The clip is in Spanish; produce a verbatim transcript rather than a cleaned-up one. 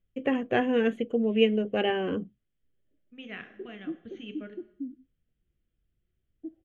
Estás, estás así como viendo para... Mira, bueno, pues sí, por,